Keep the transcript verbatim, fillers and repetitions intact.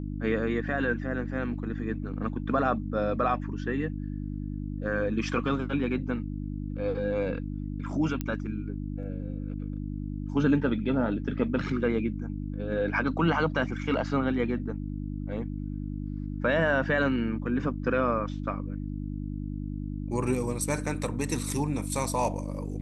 هي هي فعلا فعلا فعلا مكلفة جدا. انا كنت بلعب بلعب فروسية. آه، الاشتراكات غالية جدا. آه، الخوذة بتاعت ال- آه، الخوذة اللي انت بتجيبها اللي بتركب بيها الخيل غالية جدا. آه، الحاجة كل حاجة بتاعت الخيل اساسا غالية جدا. فاهم؟ فهي فعلا مكلفة بطريقة صعبة يعني. والر- وانا سمعت كان تربية الخيول نفسها صعبة.